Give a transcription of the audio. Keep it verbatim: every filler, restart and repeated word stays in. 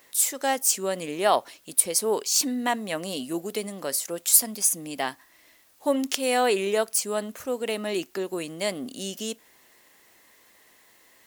추가 지원 인력 이 최소 십만 명이 요구되는 것으로 추산됐습니다. 홈케어 인력 지원 프로그램을 이끌고 있는 이기